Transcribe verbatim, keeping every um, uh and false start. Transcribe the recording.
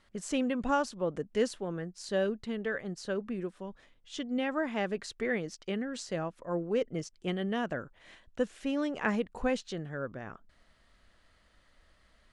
It seemed impossible that this woman, so tender and so beautiful, should never have experienced in herself or witnessed in another the feeling I had questioned her about.